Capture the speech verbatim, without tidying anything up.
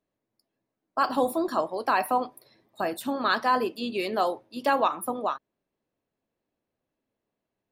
八號風球好大風，葵涌瑪嘉烈醫院路依家橫風橫